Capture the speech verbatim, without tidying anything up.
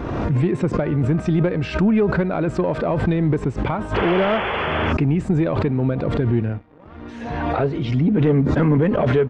Wie ist das bei Ihnen? Sind Sie lieber im Studio, können alles so oft aufnehmen, bis es passt, oder genießen Sie auch den Moment auf der Bühne? Also ich liebe den Moment auf der